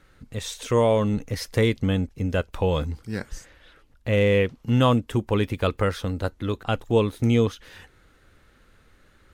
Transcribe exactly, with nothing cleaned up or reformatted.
a strong statement in that poem. Yes. A non-too political person that look at world news.